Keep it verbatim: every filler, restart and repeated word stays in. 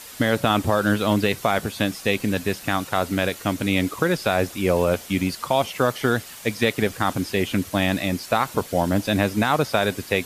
Marathon Partners owns a five percent stake in the discount cosmetic company and criticized E L F Beauty's cost structure, executive compensation plan, and stock performance, and has now decided to take